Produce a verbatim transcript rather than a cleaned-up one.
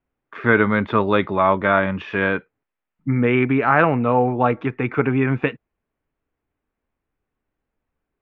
fit him into Lake Laogai and shit. Maybe, I don't know, like, if they could have even fit